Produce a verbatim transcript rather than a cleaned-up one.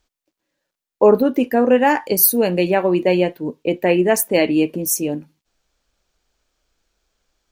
Ordutik aurrera ez zuen gehiago bidaiatu eta idazteari ekin zion.